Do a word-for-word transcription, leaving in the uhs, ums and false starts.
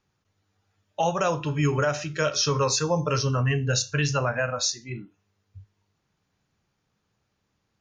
Obra autobiogràfica sobre el seu empresonament després de la Guerra Civil.